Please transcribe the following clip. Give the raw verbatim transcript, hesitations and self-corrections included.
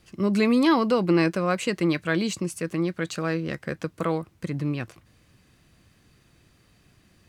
Ну, для меня удобно. Это вообще-то не про личность, это не про человека, это про предмет.